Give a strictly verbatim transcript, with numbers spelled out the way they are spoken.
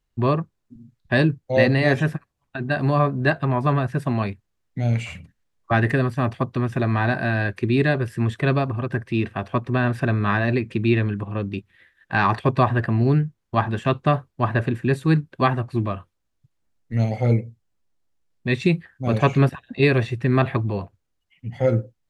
بار. حلو، اه لان هي ماشي. اساسا الدقه مع- الدقة معظمها اساسا ميه. ماشي. بعد كده مثلا هتحط مثلا معلقه كبيره، بس المشكله بقى بهاراتها كتير، فهتحط بقى مثلا معلقه كبيره من البهارات دي. آه، هتحط واحده كمون، واحده شطه، واحده فلفل اسود، واحده كزبره. ما حلو. ماشي. وتحط ماشي. مثلا ايه رشتين ملح كبار. حلو.